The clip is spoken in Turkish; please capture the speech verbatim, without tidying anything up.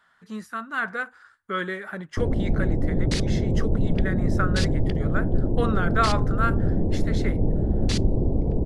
insanlar da böyle hani çok iyi kaliteli, bu işi çok iyi bilen insanları getiriyorlar. Onlar da altına işte şey